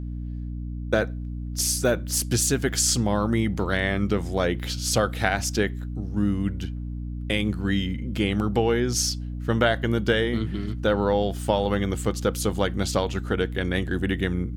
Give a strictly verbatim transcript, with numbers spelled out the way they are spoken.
that that specific smarmy brand of like sarcastic, rude, angry gamer boys from back in the day mm-hmm. that were all following in the footsteps of like Nostalgia Critic and Angry Video Game